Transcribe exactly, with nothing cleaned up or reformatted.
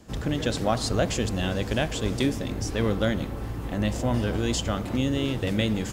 couldn't just watch the lectures now, they could actually do things. They were learning, and they formed a really strong community. They made new